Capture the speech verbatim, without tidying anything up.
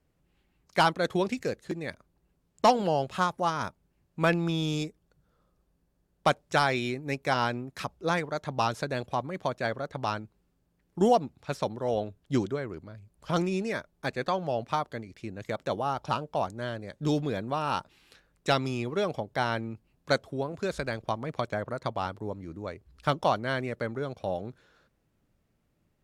การประท้วงที่เกิดขึ้นเนี่ยต้องมองภาพว่ามันมีปัจจัยในการขับไล่รัฐบาลแสดงความไม่พอใจรัฐบาลร่วมผสมโรงอยู่ด้วยหรือไม่ครั้งนี้เนี่ยอาจจะต้องมองภาพกันอีกทีนะครับแต่ว่าครั้งก่อนหน้าเนี่ยดูเหมือนว่าจะมีเรื่องของการประท้วงเพื่อแสดงความไม่พอใจรัฐบาลรวมอยู่ด้วยครั้งก่อนหน้าเนี่ยเป็นเรื่องของ